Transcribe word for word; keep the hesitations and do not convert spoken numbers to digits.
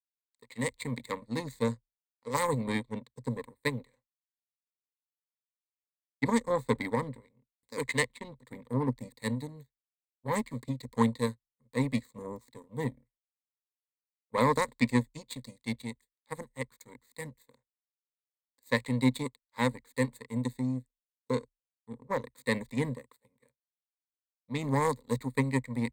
The connection becomes looser, allowing movement of the middle finger. You might also be wondering, is there a connection between all of these tendons? Why can Peter Pointer and Baby Small still move? Well, that's because each of these digits have an extra extensor. The second digit has extensor indices that, well, extends the index finger. Meanwhile, the little finger can be